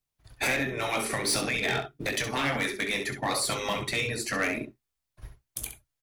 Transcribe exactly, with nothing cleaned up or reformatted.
Headed north from Salina, the two highways begin to cross some mountainous terrain.